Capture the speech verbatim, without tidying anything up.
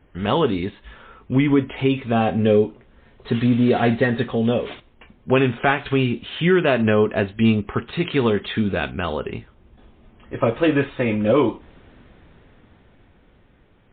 melodies, we would take that note to be the identical note, when in fact we hear that note as being particular to that melody. If I play this same note